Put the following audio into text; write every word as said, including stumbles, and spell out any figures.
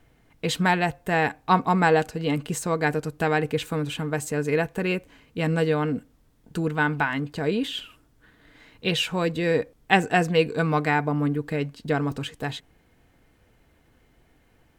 és mellette, am- amellett, hogy ilyen kiszolgáltatottá válik, és folyamatosan veszi az életterét, ilyen nagyon durván bántja is, és hogy ez, ez még önmagában mondjuk egy gyarmatosítás.